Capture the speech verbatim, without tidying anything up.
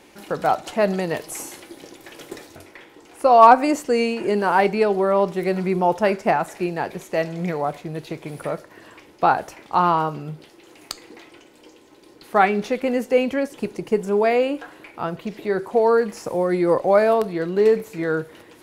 for about ten minutes. So obviously in the ideal world you're going to be multitasking, not just standing here watching the chicken cook. But um, frying chicken is dangerous. Keep the kids away. Um, keep your cords or your oil, your lids, your